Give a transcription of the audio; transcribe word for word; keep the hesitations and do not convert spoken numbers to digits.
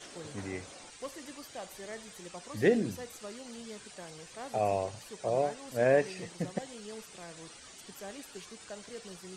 Где? После дегустации родители попросят Дель? написать свое мнение о питании. Фраза «все понравилось, образование не устраивают». Специалисты ждут конкретных замечаний.